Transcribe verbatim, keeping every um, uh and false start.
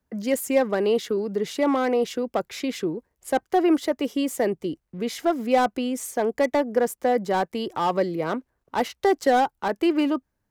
राज्यस्य वनेषु दृश्यमाणेषु पक्षिषु सप्तविंशतिः सन्ति, विश्वव्यापि संकटग्रस्त जाति आवल्याम्, अष्ट च अतिविलुप्ताः